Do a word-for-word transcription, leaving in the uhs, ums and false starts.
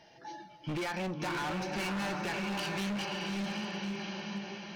Während der Anfänge der Quint